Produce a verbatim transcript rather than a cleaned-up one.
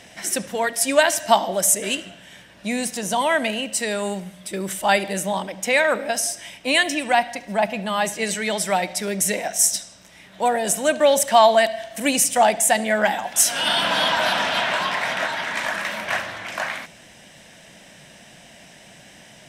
supports U S policy, used his army to, to fight Islamic terrorists, and he rec recognized Israel's right to exist. Or as liberals call it, three strikes and you're out.